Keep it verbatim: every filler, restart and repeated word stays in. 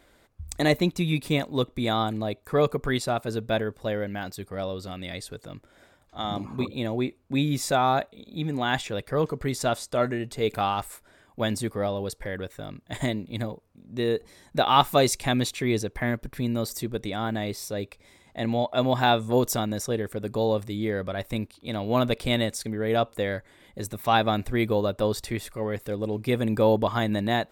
And I think, too, you can't look beyond, like, Kirill Kaprizov is a better player when Matt Zuccarello is on the ice with them. Um, we, you know, we, we saw, even last year, like, Kirill Kaprizov started to take off when Zuccarello was paired with them. And, you know, the the off-ice chemistry is apparent between those two, but the on-ice, like, and we'll, and we'll have votes on this later for the goal of the year, but I think, you know, one of the candidates going to be right up there is the five-on-three goal that those two score with their little give-and-go behind the net